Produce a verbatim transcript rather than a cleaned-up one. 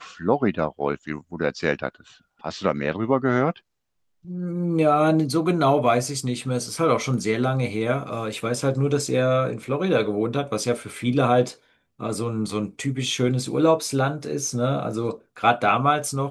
Florida, Rolf, wie- wo du erzählt hattest. Hast du da mehr drüber gehört? Hm, Ja, so genau weiß ich nicht mehr. Es ist halt auch schon sehr lange her. Äh, Ich weiß halt nur, dass er in Florida gewohnt hat, was ja für viele halt äh, so ein, so ein typisch schönes Urlaubsland ist, ne? Also gerade damals noch.